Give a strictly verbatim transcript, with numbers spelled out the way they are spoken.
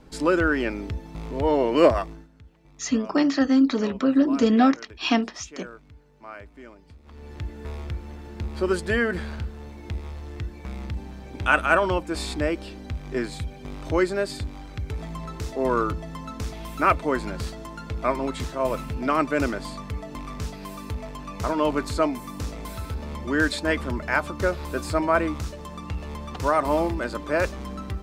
slithery and... Oh, ugh. Se encuentra dentro del pueblo de North Hempstead. So this dude, I, I don't know if this snake is poisonous or not poisonous. I don't know what you call it, non-venomous. I don't know if it's some weird snake from Africa that somebody brought home as a pet.